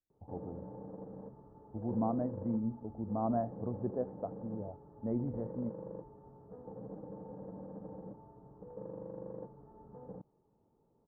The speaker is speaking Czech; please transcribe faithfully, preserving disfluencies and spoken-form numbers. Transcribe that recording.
Pokud máme zlí, pokud máme rozbité vztahy a nejvíc řešení,